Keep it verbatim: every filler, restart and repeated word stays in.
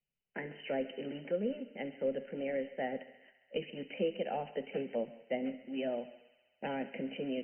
and strike illegally. And so the Premier has said, if you take it off the table, then we'll uh, continue